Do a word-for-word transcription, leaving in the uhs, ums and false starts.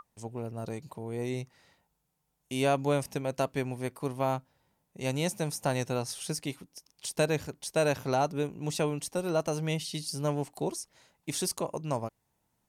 w ogóle na rynku. I, i ja byłem w tym etapie, mówię, kurwa, ja nie jestem w stanie teraz wszystkich czterech, czterech lat, bym, musiałbym cztery lata zmieścić znowu w kurs i wszystko od nowa.